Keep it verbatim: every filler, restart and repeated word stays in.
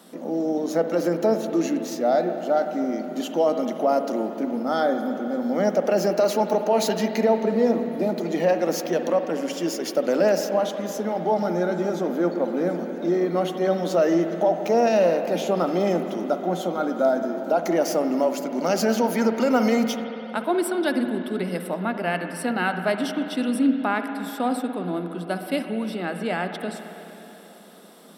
Os representantes do Judiciário, já que discordam de quatro tribunais no primeiro momento, apresentassem uma proposta de criar o primeiro, dentro de regras que a própria Justiça estabelece. Eu acho que isso seria uma boa maneira de resolver o problema e nós temos aí qualquer questionamento da constitucionalidade da criação de novos tribunais resolvida plenamente. A Comissão de Agricultura e Reforma Agrária do Senado vai discutir os impactos socioeconômicos da ferrugem asiática